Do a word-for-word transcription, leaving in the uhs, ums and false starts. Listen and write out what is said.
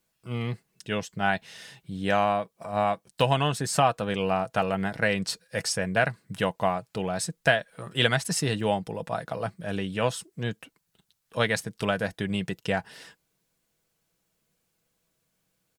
Mm, just näin. Ja äh, tuohon on siis saatavilla tällainen range extender, joka tulee sitten ilmeisesti siihen juonpullopaikalle. Eli jos nyt oikeasti tulee tehtyä niin pitkiä